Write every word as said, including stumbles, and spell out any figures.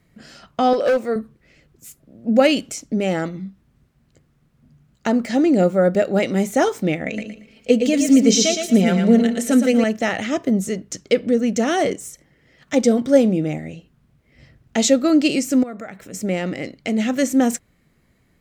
All over. White, ma'am. I'm coming over a bit white myself, Mary. It, it gives, gives me the shakes, ma'am, when, when something like that happens. It it really does. I don't blame you, Mary. I shall go and get you some more breakfast, ma'am, and, and have this mess